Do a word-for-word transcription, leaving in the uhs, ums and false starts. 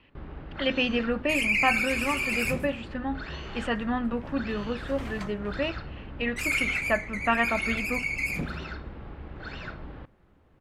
Les pays développés, ils n'ont pas besoin de se développer justement, et ça demande beaucoup de ressources de se développer. Et le truc, c'est que ça peut paraître un peu hypocrite.